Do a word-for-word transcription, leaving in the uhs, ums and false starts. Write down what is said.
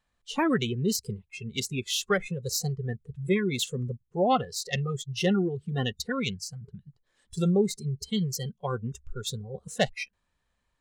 Charity in this connection is the expression of a sentiment that varies from the broadest and most general humanitarian sentiment to the most intense and ardent personal affection.